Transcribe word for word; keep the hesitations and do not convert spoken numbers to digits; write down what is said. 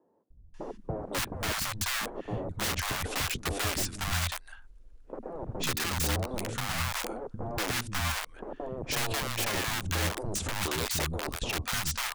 It waxed and gradually flushed the face of the maiden. She did not suddenly throw over, but with poem, shaking her hair of diamonds from the lacy wall as she passed on.